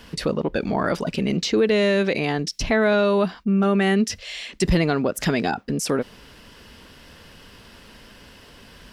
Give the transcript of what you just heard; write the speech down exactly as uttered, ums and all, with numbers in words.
to a little bit more of like an intuitive and tarot moment, depending on what's coming up and sort of